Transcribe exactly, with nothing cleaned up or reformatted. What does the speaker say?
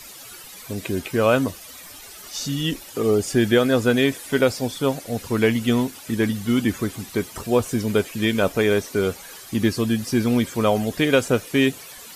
Donc euh, Q R M, qui euh, ces dernières années fait l'ascenseur entre la Ligue un et la Ligue deux. Des fois ils font peut-être trois saisons d'affilée, mais après ils restent, euh, ils descendent une saison, ils font la remontée. Et là ça fait